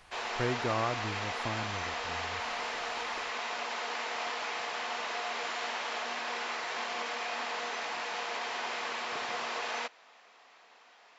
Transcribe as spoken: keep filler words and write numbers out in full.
Pray God we have fine weather tomorrow.